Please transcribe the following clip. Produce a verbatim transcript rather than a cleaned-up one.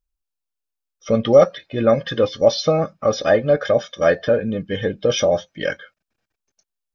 Von dort gelangte das Wasser aus eigener Kraft weiter in den Behälter Schafberg.